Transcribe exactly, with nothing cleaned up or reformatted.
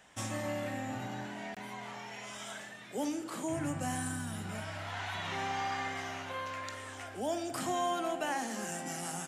umkhulu baba, umkhulu baba.